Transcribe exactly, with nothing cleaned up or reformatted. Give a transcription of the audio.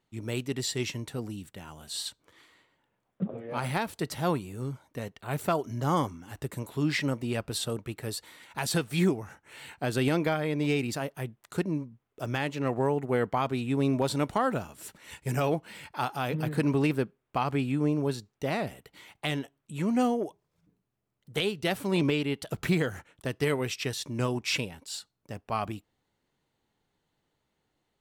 you made the decision to leave Dallas. Oh, yeah. I have to tell you that I felt numb at the conclusion of the episode because as a viewer, as a young guy in the eighties, I, I couldn't imagine a world where Bobby Ewing wasn't a part of. You know, I, I, mm. I couldn't believe that Bobby Ewing was dead. And, you know, they definitely made it appear that there was just no chance that Bobby